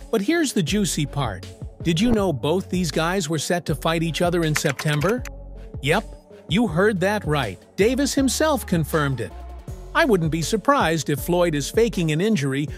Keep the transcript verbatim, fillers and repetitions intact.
But here's the juicy part. Did you know both these guys were set to fight each other in September? Yep, you heard that right. Davis himself confirmed it. I wouldn't be surprised if Floyd is faking an injury